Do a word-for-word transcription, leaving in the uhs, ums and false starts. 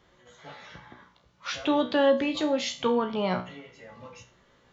что ты обиделась что ли